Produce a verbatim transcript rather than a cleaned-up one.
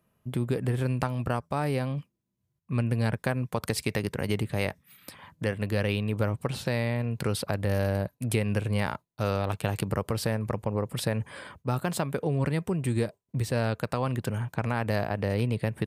juga dari rentang berapa yang mendengarkan podcast kita gitu aja. Jadi kayak dari negara ini berapa persen, terus ada gendernya uh, laki-laki berapa persen, perempuan berapa persen, bahkan sampai umurnya pun juga bisa ketahuan gitu nah, karena ada ada ini kan